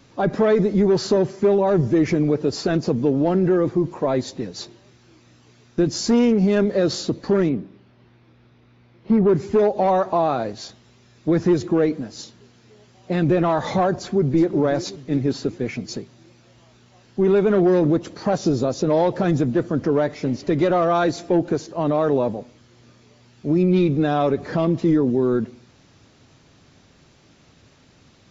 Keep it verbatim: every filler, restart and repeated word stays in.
I pray that you will so fill our vision with a sense of the wonder of who Christ is, that seeing him as supreme, he would fill our eyes with his greatness, and then our hearts would be at rest in his sufficiency. We live in a world which presses us in all kinds of different directions to get our eyes focused on our level. We need now to come to your word